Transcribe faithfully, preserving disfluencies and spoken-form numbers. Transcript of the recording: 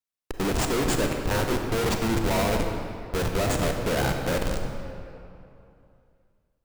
In the states that haven't forced these laws, there's less healthcare access.